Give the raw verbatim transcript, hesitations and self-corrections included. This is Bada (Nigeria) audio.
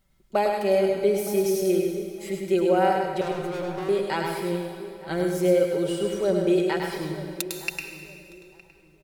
Kpaké bé séssé fitewa janvum bé afin, anzɛ osúfuɛ mbé afin.